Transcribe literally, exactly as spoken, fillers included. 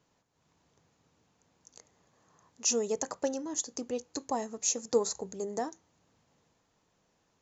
джой я так понимаю что ты блядь тупая вообще в доску блин да